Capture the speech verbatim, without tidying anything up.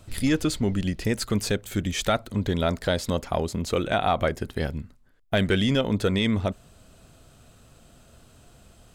kreiertes Mobilitätskonzept für die Stadt und den Landkreis Nordhausen soll erarbeitet werden. Ein Berliner Unternehmen hat